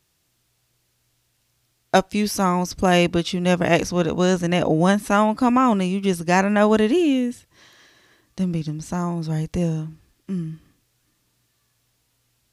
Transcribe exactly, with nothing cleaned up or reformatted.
a few songs played, but you never asked what it was, and that one song come on and you just gotta know what it is, them be them songs right there. Mm.